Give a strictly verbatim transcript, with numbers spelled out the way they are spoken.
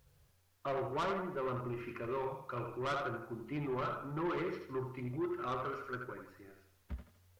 El guany de l'amplificador calculat en contínua no és l'obtingut a altres freqüències.